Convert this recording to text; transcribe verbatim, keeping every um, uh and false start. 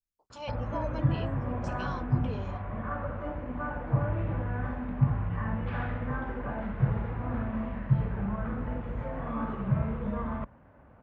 Kayak dia mau mandiin kucing aku deh.